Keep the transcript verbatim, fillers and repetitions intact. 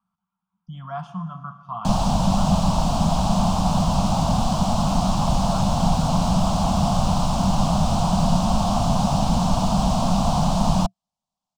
The irrational number pi.